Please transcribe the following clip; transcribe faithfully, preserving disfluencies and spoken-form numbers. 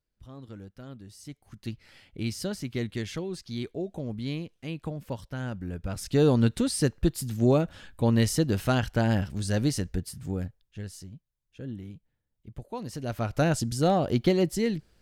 prendre le temps de s'écouter. Et ça, c'est quelque chose qui est ô combien inconfortable parce qu'on a tous cette petite voix qu'on essaie de faire taire. Vous avez cette petite voix. Je le sais. Je l'ai. Et pourquoi on essaie de la faire taire? C'est bizarre. Et quel est-il?